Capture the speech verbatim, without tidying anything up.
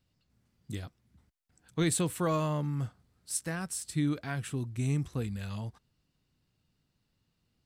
Yeah. Okay, so from stats to actual gameplay now.